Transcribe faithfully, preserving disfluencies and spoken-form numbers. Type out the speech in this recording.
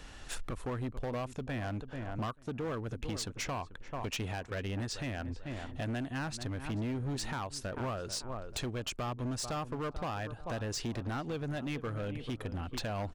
Before he pulled off the band, marked the door with a piece of chalk, which he had ready in his hand, and then asked him if he knew whose house that was, to which Baba Mustapha replied that as he did not live in that neighborhood, he could not tell.